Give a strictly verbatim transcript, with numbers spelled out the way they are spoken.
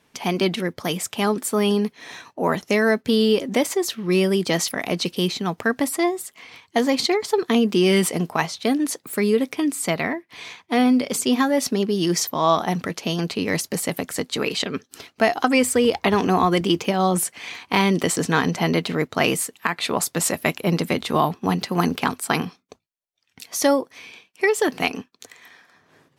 intended to replace counseling or therapy. This is really just for educational purposes, as I share some ideas and questions for you to consider and see how this may be useful and pertain to your specific situation. But obviously, I don't know all the details, and this is not intended to replace actual specific individual one-to-one counseling. So here's the thing.